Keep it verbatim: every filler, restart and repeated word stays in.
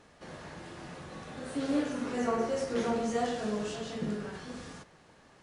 Pour finir, je vous présenterai ce que j'envisage comme recherche ethnographique.